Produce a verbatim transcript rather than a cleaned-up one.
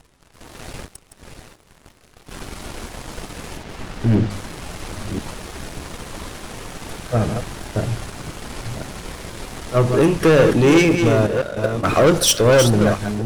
Ừm. فاهمك، فاهمك. طب أنت ليه ما ما حاولتش تغيّر من